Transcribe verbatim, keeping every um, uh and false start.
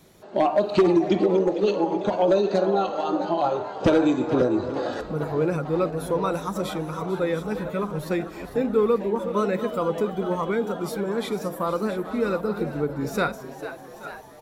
وعدكين dib ugu noqday oo ka codayn karna oo aan maxaa ahay taladeedii kuleena madaxweynaha dawladda Soomaaliya Xasan Sheikh Maxamuud ayaa dhanka kala xusay in dawladdu wax badan ay ka qabatay dib u habeynta dhismayaasha safaaradaha ee ku yaala dalka dibadiisa